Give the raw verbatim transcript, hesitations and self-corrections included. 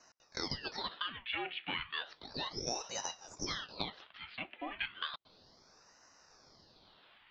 I'm judged by this. Disappointed.